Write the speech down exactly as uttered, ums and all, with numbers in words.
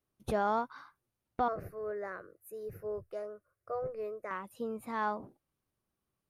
咗薄扶林至富徑公園打韆鞦